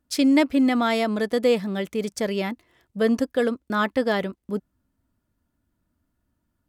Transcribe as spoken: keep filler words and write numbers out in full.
ഛിന്നഭിന്നമായ മൃതദേഹങ്ങൾ തിരിച്ചറിയാൻ ബന്ധുക്കളും നാട്ടുകാരും ബുദ്ധിമുട്ടുകയാണ്